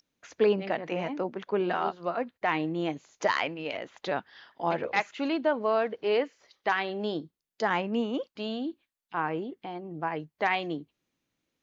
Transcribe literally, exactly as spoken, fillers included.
Explain करते करते हैं हैं तो बिल्कुल यूज वर्ड टाइनीएस्ट। टाइनीएस्ट और actually the word is tiny, tiny T I N Y, tiny.